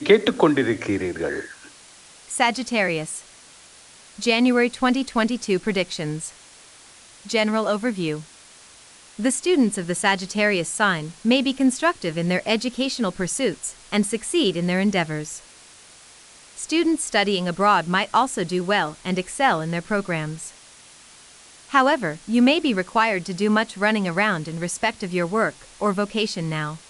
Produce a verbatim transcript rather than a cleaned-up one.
கேட்டுக்கொண்டிருக்கிறீர்கள். Sagittarius. January twenty twenty-two predictions. General overview. The students of the Sagittarius sign may be constructive in their educational pursuits and succeed in their endeavors. Students studying abroad might also do well and excel in their programs. However, you may be required to do much running around in respect of your work or vocation now.